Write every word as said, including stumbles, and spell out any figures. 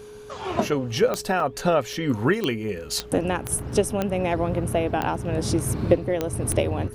show just how tough she really is. And that's just one thing that everyone can say about Asma is she's been fearless since day one.